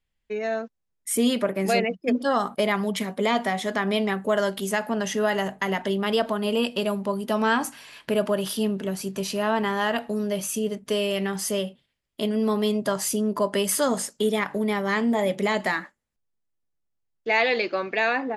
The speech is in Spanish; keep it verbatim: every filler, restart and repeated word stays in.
Dios. Sí, porque en su Bueno, es que momento era mucha plata. Yo también me acuerdo, quizás cuando yo iba a la, a la primaria, ponele, era un poquito más, pero por ejemplo, si te llegaban a dar un decirte, no sé, en un momento cinco pesos, era una banda de plata. claro, le comprabas la